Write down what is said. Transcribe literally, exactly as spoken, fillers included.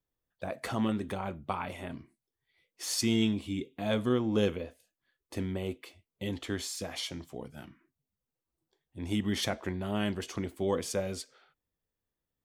that come unto God by him, seeing he ever liveth to make intercession for them. In Hebrews chapter nine, verse twenty-four, it says,